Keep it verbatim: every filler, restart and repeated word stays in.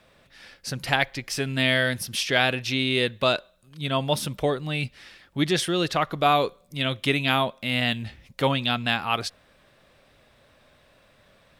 some tactics in there and some strategy. But, you know, most importantly, we just really talk about, you know, getting out and going on that out of